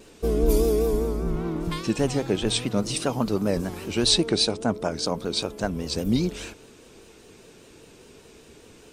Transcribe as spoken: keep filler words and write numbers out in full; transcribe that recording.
C'est-à-dire que je suis dans différents domaines. Je sais que certains, par exemple, certains de mes amis